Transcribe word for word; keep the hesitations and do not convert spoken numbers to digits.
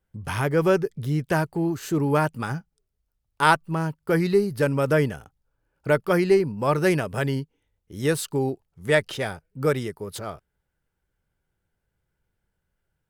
भागवद् गीताको सुरुवातमा आत्मा कहिल्यै जन्मदैन र कहिल्यै मर्दैन भनी यसको व्याख्या गरिएको छ।